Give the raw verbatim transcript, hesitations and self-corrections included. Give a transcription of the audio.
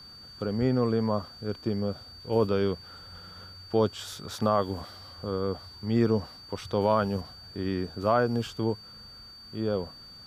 preminulima jer time odaju počast, snagu e, miru, poštovanju i zajedništvu. I evo,